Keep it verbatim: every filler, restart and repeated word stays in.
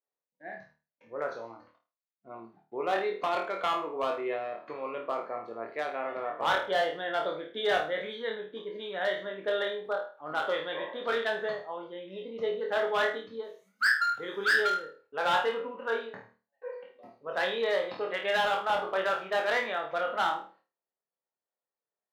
हैं? बोला चौहान बोला जी पार्क का काम रुकवा दिया है, तो मोहल्ले पार्क काम चला, क्या कारण रहा? बात क्या है इसमें, ना तो मिट्टी आप देख लीजिए मिट्टी कितनी है इसमें निकल रही ऊपर, और ना तो इसमें मिट्टी पड़ी ढंग से, और ये ईंट भी देखिए थर्ड क्वालिटी की है बिल्कुल, ये लगाते भी टूट रही है। बताइए ये तो ठेकेदार अपना तो पैसा सीधा करेंगे और बरतना